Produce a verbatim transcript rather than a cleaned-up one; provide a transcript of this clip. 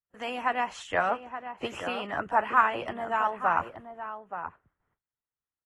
Fe'i harestio, bydd llun yn parhau yn y ddalfa.